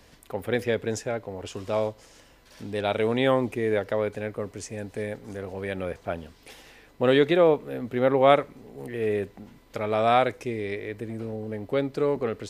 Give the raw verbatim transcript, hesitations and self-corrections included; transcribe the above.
conferencia de prensa como resultado de la reunión que acabo de tener con el presidente del Gobierno de España. Bueno, yo quiero, en primer lugar, eh, trasladar que he tenido un encuentro con el presidente